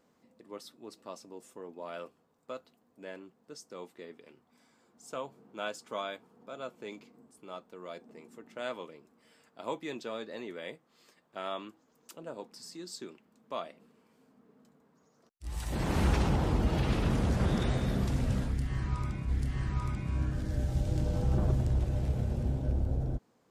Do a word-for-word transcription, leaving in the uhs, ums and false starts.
it was, was possible for a while, but then the stove gave in. So, nice try, but I think it's not the right thing for traveling. I hope you enjoyed anyway, um, and I hope to see you soon. Bye.